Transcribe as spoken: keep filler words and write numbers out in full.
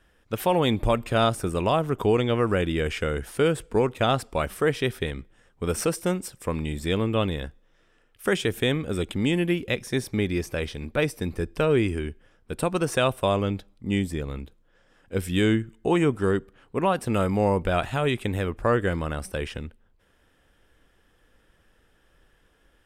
The following podcast is a live recording of a radio show first broadcast by Fresh F M with assistance from New Zealand On Air. Fresh F M is a community access media station based in Te Tauihu, the top of the South Island, New Zealand. If you or your group would like to know more about how you can have a program on our station,